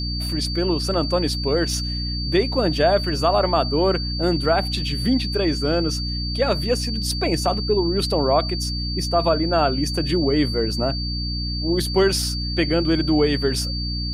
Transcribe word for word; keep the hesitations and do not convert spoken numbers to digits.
pelo San Antonio Spurs, Daquan Jeffries, alarmador, undrafted de vinte e três anos, que havia sido dispensado pelo Houston Rockets, estava ali na lista de waivers, né? O Spurs, pegando ele do waivers,